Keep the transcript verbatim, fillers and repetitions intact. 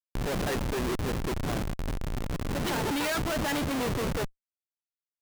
what I think is a good time. New York was anything you think